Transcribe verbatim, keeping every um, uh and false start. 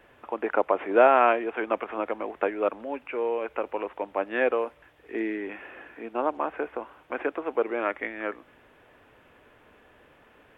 con discapacidad. Yo soy una persona que me gusta ayudar mucho, estar por los compañeros y, y nada más eso. Me siento súper bien aquí en el